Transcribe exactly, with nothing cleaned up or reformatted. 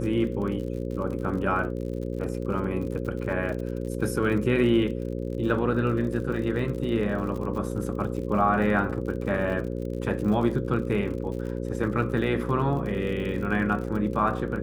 così, poi cercherò di cambiare sicuramente, perché spesso e volentieri il lavoro dell'organizzatore di eventi è un lavoro abbastanza particolare, anche perché cioè ti muovi tutto il tempo, sei sempre al telefono e non hai un attimo di pace, perché